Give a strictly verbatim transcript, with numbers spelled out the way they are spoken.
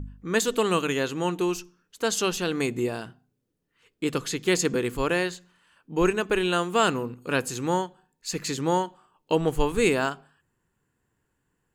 μέσω των λογαριασμών τους στα social media. Οι τοξικές συμπεριφορές μπορεί να περιλαμβάνουν ρατσισμό, σεξισμό, ομοφοβία,